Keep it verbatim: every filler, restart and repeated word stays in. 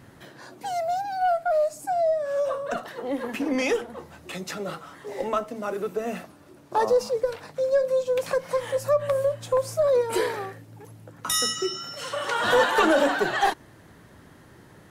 비밀이라고 했어요. 비밀? 괜찮아. 엄마한테 말해도 돼. 아저씨가 인형귀 중 사탕도 선물로 줬어요. 아저씨? 어떤 아저씨?